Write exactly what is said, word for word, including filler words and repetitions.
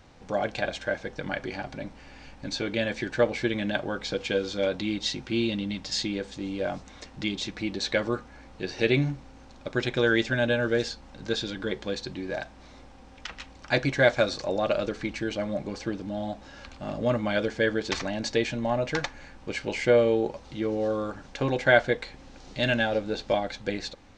broadcast traffic that might be happening. And so again, if you're troubleshooting a network such as uh, D H C P, and you need to see if the uh, D H C P Discover is hitting a particular Ethernet interface, this is a great place to do that. IPTraf has a lot of other features. I won't go through them all. Uh, one of my other favorites is Land Station Monitor, which will show your total traffic in and out of this box based